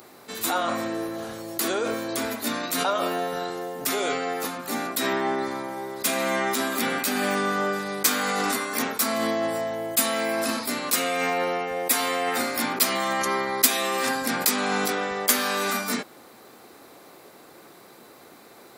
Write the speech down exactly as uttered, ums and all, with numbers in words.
un, deux, un, deux.